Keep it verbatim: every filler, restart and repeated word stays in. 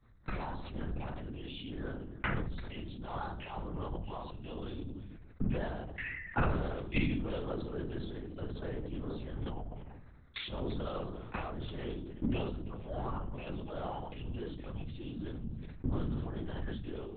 After this year, it's, it's not out of the realm of possibility that uh, you, uh, let's put it this way, let's say if you was here shows up, obviously doesn't perform as well in this coming season as the forty-niners do.